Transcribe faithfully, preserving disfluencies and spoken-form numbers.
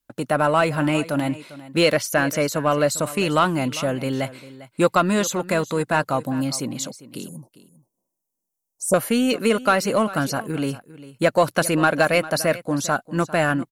pitävä laiha neitonen vieressään seisovalle Sophie Langenschildille, joka myös lukeutui pääkaupungin sinisukkiin. Sophie vilkaisi olkansa yli ja kohtasi Margareta serkkunsa nopean